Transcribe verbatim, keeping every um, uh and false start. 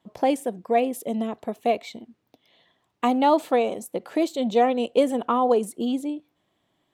a place of grace and not perfection. I know, friends, the Christian journey isn't always easy.